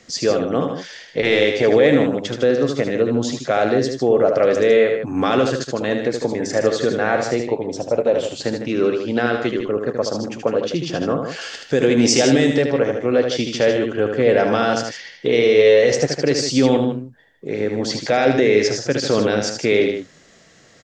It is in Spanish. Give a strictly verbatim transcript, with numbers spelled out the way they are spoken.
¿no? Eh, que bueno, muchas veces los géneros musicales por a través de malos exponentes comienza a erosionarse y comienza a perder su sentido original, que yo creo que pasa mucho con la chicha, ¿no? Pero inicialmente, por ejemplo, la chicha yo creo que era más eh, esta expresión eh, musical de esas personas que